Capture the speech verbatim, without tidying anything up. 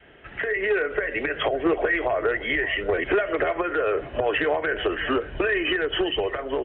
这些人在里面从事非法的渔业行为，让他们的某些方面损失，内线的出手当中。